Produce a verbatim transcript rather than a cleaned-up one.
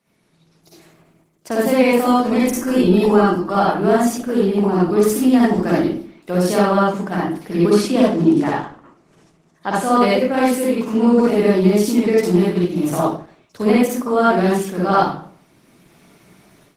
전 세계에서 도네츠크 인민공화국과 루안스크 인민공화국을 승인한 국가는 러시아와 북한 그리고 시리아뿐입니다. 앞서 네드 프라이스 미 국무부 대변인은 십육 일 정례 브리핑에서 도네츠크와 루안스크가